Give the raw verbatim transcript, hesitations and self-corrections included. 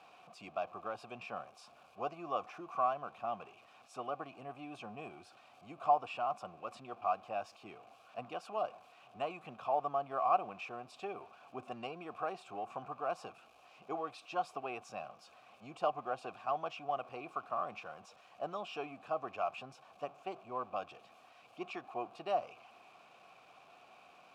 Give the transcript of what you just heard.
To you by Progressive Insurance. Whether you love true crime or comedy, celebrity interviews or news, you call the shots on what's in your podcast queue. And guess what? Now you can call them on your auto insurance too, with the Name Your Price tool from Progressive. It works just the way it sounds. You tell Progressive how much you want to pay for car insurance, and they'll show you coverage options that fit your budget. Get your quote today.